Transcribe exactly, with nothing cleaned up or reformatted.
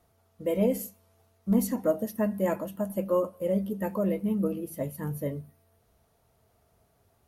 Berez, meza protestanteak ospatzeko eraikitako lehenengo eliza izan zen.